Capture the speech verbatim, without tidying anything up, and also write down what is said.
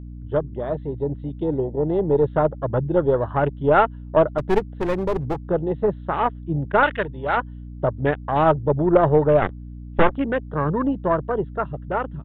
जब gas agency के लोगों ने मेरे साथ अभद्र व्यवहार किया और अतिरिक्त सिलेंडर बुक करने से साफ इनकार कर दिया, तब मैं आग बबूला हो गया, क्योंकि मैं कानूनी तौर पर इसका हकदार था।